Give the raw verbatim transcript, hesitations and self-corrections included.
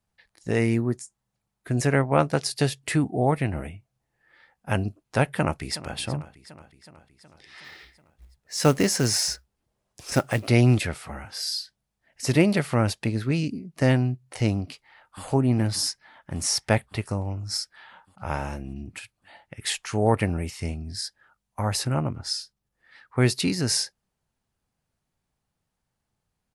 they would consider, well, that's just too ordinary, and that cannot be special. So this is a danger for us. It's a danger for us because we then think holiness and spectacles and extraordinary things are synonymous. Whereas Jesus